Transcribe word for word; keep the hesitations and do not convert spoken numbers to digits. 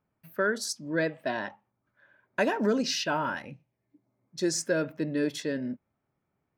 First read that, I got really shy just of the notion